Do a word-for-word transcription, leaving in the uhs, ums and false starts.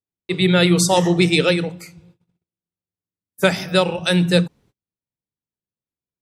بما يصاب به غيرك، فاحذر أن تكون